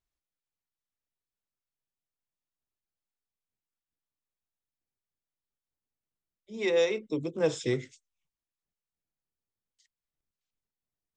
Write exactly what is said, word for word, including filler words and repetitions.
Iya itu bener sih.